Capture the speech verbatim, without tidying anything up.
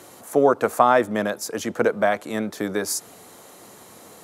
four to five minutes as you put it back into this